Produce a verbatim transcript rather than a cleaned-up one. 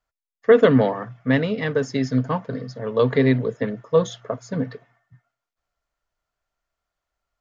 Furthermore, many embassies and companies are located within close proximity.